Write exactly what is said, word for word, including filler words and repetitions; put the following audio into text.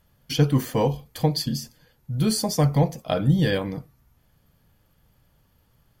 Château Fort, trente-six, deux cent cinquante à Niherne